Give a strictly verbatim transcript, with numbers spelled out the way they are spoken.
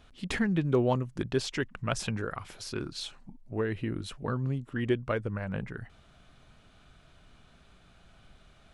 He turned into one of the district messenger offices, where he was warmly greeted by the manager.